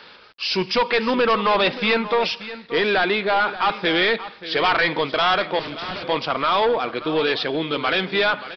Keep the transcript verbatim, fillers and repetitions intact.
Su choque número novecientos en la Liga A C B se va a reencontrar con Ponsarnau, al que tuvo de segundo en Valencia.